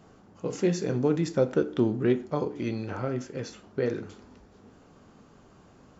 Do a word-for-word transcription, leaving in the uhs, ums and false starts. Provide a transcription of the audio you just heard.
her face and body started to break out in hives as well